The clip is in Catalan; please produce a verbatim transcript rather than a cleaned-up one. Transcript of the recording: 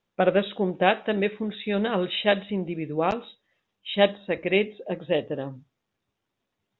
Per descomptat, també funciona als xats individuals, xats secrets, etcètera.